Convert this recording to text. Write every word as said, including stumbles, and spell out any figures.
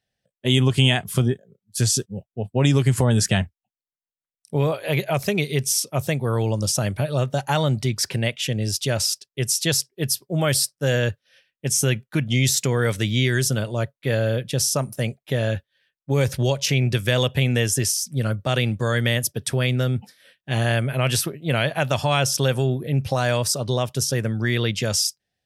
are you looking at for the? Just what are you looking for in this game? Well, I, I think it's. I think we're all on the same page. Like the Alan Diggs connection is just. It's just. It's almost the. It's the good news story of the year, isn't it? Like uh, just something uh, worth watching, developing. There's this, you know, budding bromance between them. Um, and I just, you know, at the highest level in playoffs, I'd love to see them really just